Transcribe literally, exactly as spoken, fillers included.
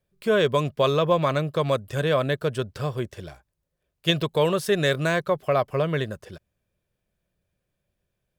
ଚାଲୁକ୍ୟ ଏବଂ ପଲ୍ଲବମାନଙ୍କ ମଧ୍ୟରେ ଅନେକ ଯୁଦ୍ଧ ହୋଇଥିଲା, କିନ୍ତୁ କୌଣସି ନିର୍ଣ୍ଣାୟକ ଫଳାଫଳ ମିଳିନଥିଲା ।